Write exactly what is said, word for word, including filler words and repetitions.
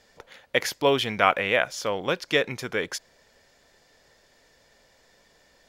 explosion dot A S. So let's get into the ex